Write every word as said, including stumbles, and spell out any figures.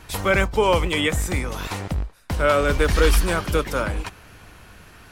Переповнює сила. Але депресняк тотальний.